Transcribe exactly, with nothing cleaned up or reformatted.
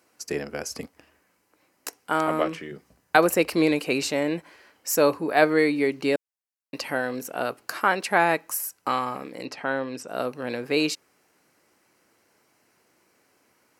estate investing. Um, How about you? I would say communication. So whoever you're dealing with in terms of contracts, um, in terms of renovation,